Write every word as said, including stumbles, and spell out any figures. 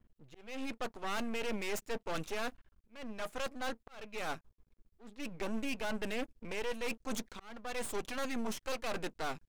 ਜਿਵੇਂ ਹੀ ਪਕਵਾਨ ਮੇਰੇ ਮੇਜ਼ ਤੇ ਪਹੁੰਚਿਆ, ਮੈਂ ਨਫ਼ਰਤ ਨਾਲ ਭਰ ਗਿਆ। ਉਸ ਦੀ ਗੰਦੀ ਗੰਧ ਨੇ ਮੇਰੇ ਲਈ ਕੁੱਝ ਖਾਣ ਬਾਰੇ ਸੋਚਣਾ ਵੀ ਮੁਸ਼ਕਲ ਕਰ ਦਿੱਤਾ।